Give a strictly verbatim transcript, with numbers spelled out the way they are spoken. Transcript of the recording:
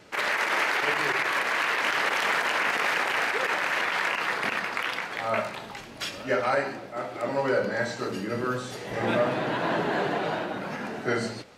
Thank you. Uh, yeah, I, I, I don't know where that Master of the Universe came from. Because